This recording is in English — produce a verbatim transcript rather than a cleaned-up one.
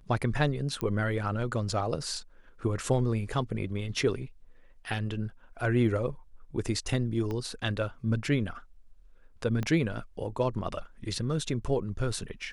My companions were Mariano Gonzalez, who had formerly accompanied me in Chile, and an arriero with his ten mules and a madrina. The madrina, or godmother, is a most important personage,